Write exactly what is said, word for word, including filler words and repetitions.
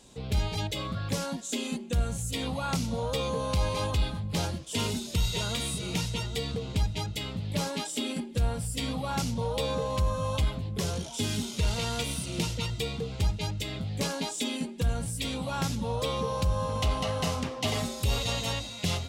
Cante, dance o amor. Cante, dance. Cante, dance o amor. Cante, dance. Cante, dance o amor.